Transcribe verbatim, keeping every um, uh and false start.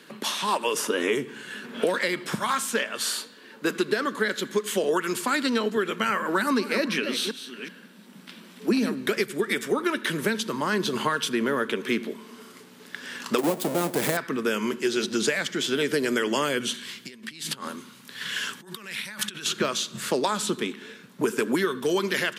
policy or a process that the Democrats have put forward and fighting over it about around the edges. We have, if we're, if we're going to convince the minds and hearts of the American people that what's about to happen to them is as disastrous as anything in their lives in peacetime, we're going to have to discuss philosophy with it. We are going to have to